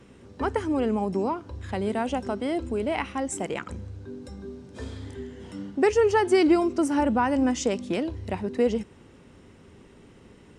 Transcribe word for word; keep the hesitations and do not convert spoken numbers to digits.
ما تهمل الموضوع، خليه يراجع طبيب ويلاقي حل سريعاً. برج الجدي اليوم تظهر بعض المشاكل رح بتواجه